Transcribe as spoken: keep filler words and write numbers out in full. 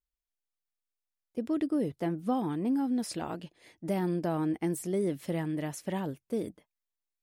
Det borde gå ut en varning av något slag den dagen ens liv förändras för alltid.